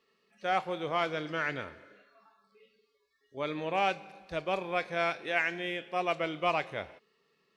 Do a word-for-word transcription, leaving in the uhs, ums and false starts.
تأخذ هذا المعنى. والمراد تبرك يعني طلب البركة،